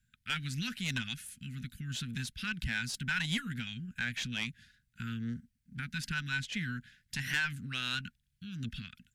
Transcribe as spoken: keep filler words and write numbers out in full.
I was lucky enough over the course of this podcast, about a year ago, actually, um, about this time last year, to have Rod on the pod.